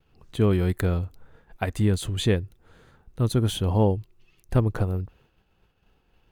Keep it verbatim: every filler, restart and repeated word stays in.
就有一个 idea 出现。那这个时候他们可能